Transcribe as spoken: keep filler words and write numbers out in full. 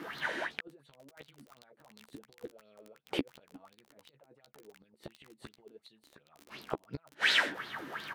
都是从 Y T 上来看我们直播的铁粉哦，就感谢大家对我们持续直播的支持了。好，那